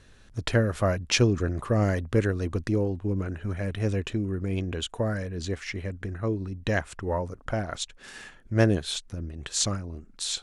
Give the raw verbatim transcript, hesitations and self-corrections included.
The terrified children cried bitterly, but the old woman, who had hitherto remained as quiet as if she had been wholly deaf to all that passed, menaced them into silence.